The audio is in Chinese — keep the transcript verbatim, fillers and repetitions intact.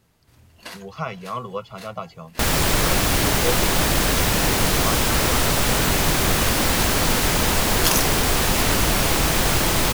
武汉阳罗长江大桥。